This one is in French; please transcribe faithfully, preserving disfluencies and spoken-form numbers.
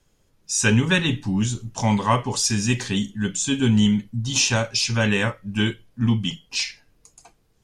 Sa nouvelle épouse prendra pour ses écrits le pseudonyme d'Isha Schwaller de Lubitsch.